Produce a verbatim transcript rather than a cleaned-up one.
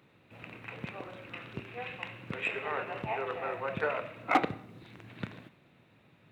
Bless your heart. You better watch out.